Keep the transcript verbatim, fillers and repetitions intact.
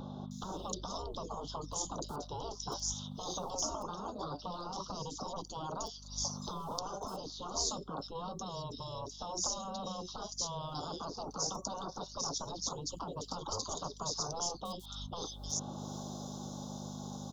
Importante consultar paquetes. Empezamos ahora que vamos a Federico Gutiérrez, una coalición de partidos de, de centro y de derecha, eh, representando pues las aspiraciones políticas de estos grupos, especialmente eh,